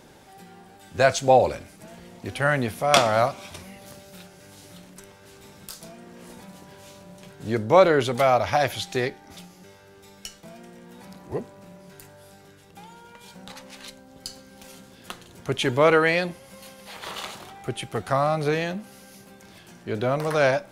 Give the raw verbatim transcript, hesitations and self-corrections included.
That's boiling. You turn your fire out. Your butter's about a half a stick. Whoop. Put your butter in. Put your pecans in. You're done with that.